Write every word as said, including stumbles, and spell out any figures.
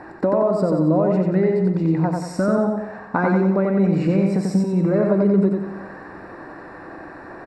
tosa, loja mesmo de ração, aí uma emergência assim, leva ali no